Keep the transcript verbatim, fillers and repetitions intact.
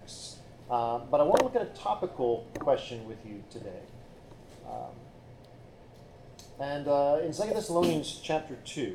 Uh, but I want to look at a topical question with you today. Um, and uh, in Second Thessalonians chapter two,